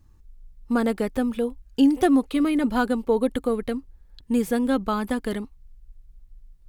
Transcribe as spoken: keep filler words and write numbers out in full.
మన గతంలో ఇంత ముఖ్యమైన భాగం పోగొట్టుకోవటం నిజంగా బాధాకరం.